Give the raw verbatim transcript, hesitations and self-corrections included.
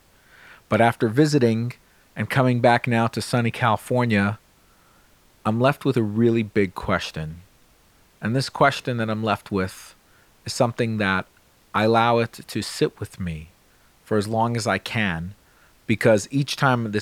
But after visiting and coming back now to sunny California, I'm left with a really big question. And this question that I'm left with is something that I allow it to sit with me for as long as I can, because each time this